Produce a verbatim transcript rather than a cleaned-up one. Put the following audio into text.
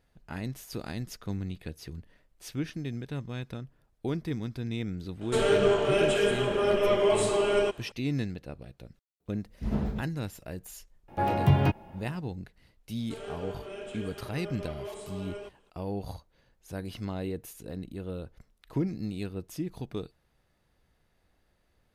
eins zu eins Kommunikation zwischen den Mitarbeitern und dem Unternehmen, sowohl den bestehenden Mitarbeitern. Und anders als bei der Werbung, die auch übertreiben darf, die auch, sage ich mal, jetzt eine, ihre Kunden, ihre Zielgruppe